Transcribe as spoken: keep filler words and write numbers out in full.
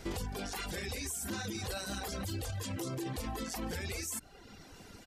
Feliz Navidad. Feliz